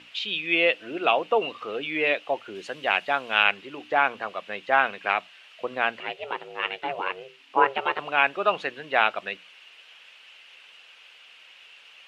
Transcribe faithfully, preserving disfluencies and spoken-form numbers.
契约หรือเหลาต้งเขยเย่ก็คือสัญญาจ้างงานที่ลูกจ้างทำกับนายจ้างนะครับคนงานไทยที่มาทำงานในไต้หวันก่อนจะมาทำงานก็ต้องเซ็นสัญญากับนาย